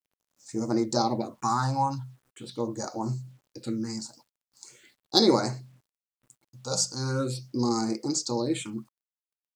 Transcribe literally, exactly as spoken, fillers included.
If you have any doubt about buying one, just go get one. It's amazing. Anyway, this is my installation